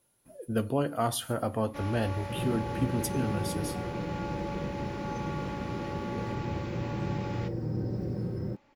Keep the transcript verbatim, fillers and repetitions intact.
The boy asks her about the man who cured people's illnesses.